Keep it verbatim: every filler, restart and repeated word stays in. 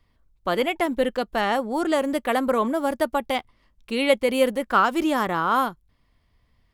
பதினெட்டாம் பெருக்கப்ப ஊர்ல இருந்து கிளம்புறோம்னு வருத்தப்பட்டேன். கீழ தெரியறது காவிரி ஆறா?